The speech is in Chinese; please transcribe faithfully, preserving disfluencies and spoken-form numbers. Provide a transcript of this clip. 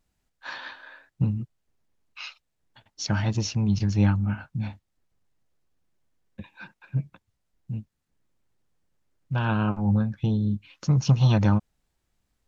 嗯，小孩子心里就这样啊。嗯嗯，那我们可以今今天也聊。